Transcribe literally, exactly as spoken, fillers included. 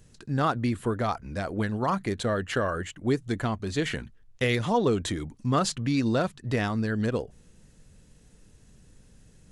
Not be forgotten that when rockets are charged with the composition, a hollow tube must be left down their middle.